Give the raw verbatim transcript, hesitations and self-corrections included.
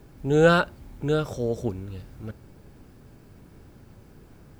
เนื้อเนื้อโคขุนไงมัน